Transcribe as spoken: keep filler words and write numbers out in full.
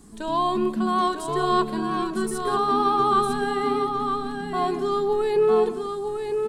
Storm clouds darken the sky, and the wind, the wind